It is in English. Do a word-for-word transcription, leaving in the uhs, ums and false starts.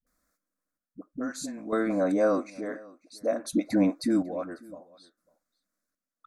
The person wearing a yellow shirt stands between two waterfalls.